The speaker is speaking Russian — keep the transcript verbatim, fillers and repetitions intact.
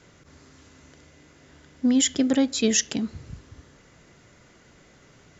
мишки братишки